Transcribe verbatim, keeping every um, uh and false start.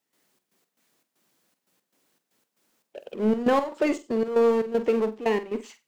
No, pues no, no tengo planes.